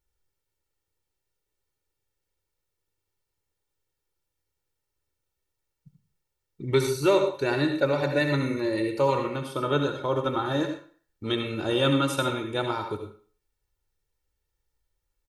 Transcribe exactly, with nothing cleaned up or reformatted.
بالظبط، يعني انت الواحد دايما يطور من نفسه. انا بادئ الحوار ده معايا من ايام مثلا الجامعه. كنت